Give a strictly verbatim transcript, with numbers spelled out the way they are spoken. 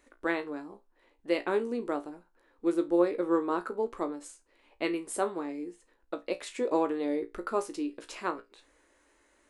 Branwell, their only brother, was a boy of remarkable promise, and in some ways of extraordinary precocity of talent.